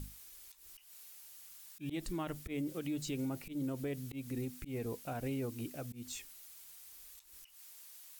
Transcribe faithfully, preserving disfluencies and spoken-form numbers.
Liet mar piny odiechieng' ma kiny nobed digri piero ariyo gi abich